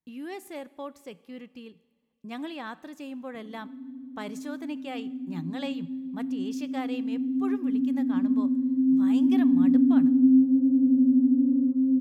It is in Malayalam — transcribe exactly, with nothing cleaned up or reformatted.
യു എസ് എയർപോർട്ട് സെക്യൂരിറ്റിയിൽ ഞങ്ങൾ യാത്ര ചെയ്യുമ്പോഴെല്ലാം പരിശോധനയ്ക്കായി ഞങ്ങളെയും മറ്റ് ഏഷ്യക്കാരെയും എപ്പോഴും വിളിക്കുന്ന കാണുമ്പോൾ ഭയങ്കര മടുപ്പാണ്.